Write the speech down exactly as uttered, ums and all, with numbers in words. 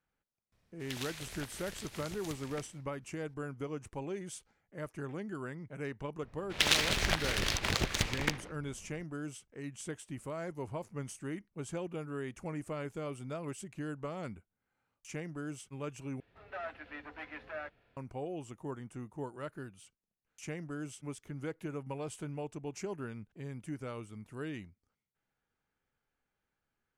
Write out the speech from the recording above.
A registered sex offender was arrested by Chadbourne Village Police after lingering at a public park on Election Day. James Ernest Chambers, age sixty-five, of Huffman Street, was held under a twenty-five thousand dollars secured bond. Chambers allegedly undoubtedly the biggest act on polls, according to court records. Chambers was convicted of molesting multiple children in two thousand three.